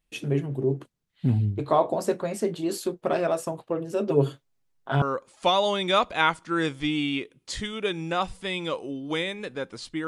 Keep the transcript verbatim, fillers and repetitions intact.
no mesmo grupo. Uhum. E qual a consequência disso para a relação com o polinizador. Ah. Following up after the two to nothing win that the Spear